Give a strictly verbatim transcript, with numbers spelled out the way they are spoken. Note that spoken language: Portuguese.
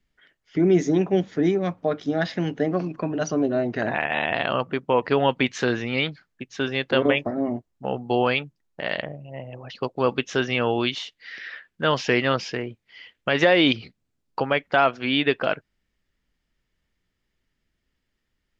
Filmezinho com frio, uma poquinha, acho que não tem como- combinação melhor, hein, cara. É, uma pipoca e uma pizzazinha, hein? Pizzazinha também, Opa, não. uma boa, hein? É, eu acho que vou comer uma pizzazinha hoje. Não sei, não sei. Mas e aí? Como é que tá a vida, cara?